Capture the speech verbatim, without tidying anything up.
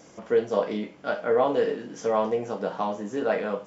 or a around the surroundings of the house is it like a